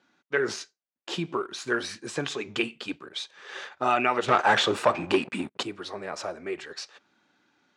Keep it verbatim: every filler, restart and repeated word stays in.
there's keepers. There's essentially gatekeepers. Uh, now, there's not actually fucking gatekeepers on the outside of the Matrix.